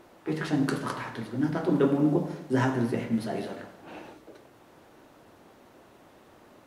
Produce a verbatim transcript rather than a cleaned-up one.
ቤተክርስቲያን ቅርታ ተሐተል እናታቶም ደሞ ንቆ ዘሃገር ዘይ ምሳይ ይዛሉ